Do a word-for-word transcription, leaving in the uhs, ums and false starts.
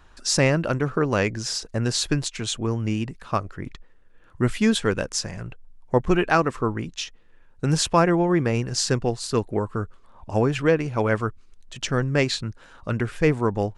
sand under her legs, and the spinstress will need concrete. Refuse her that sand, or put it out of her reach, then the spider will remain a simple silk worker, always ready, however, to turn mason under favorable